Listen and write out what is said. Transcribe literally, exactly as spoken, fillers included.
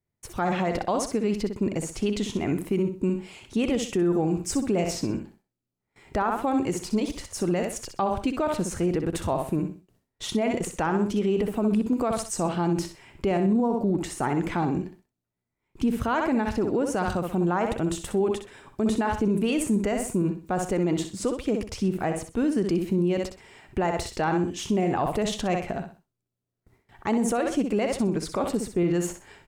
Freiheit ausgerichteten ästhetischen Empfinden jede Störung zu glätten. Davon ist nicht zuletzt auch die Gottesrede betroffen. Schnell ist dann die Rede vom lieben Gott zur Hand, der nur gut sein kann. Die Frage nach der Ursache von Leid und Tod und nach dem Wesen dessen, was der Mensch subjektiv als böse definiert, bleibt dann schnell auf der Strecke. Eine solche Glättung des Gottesbildes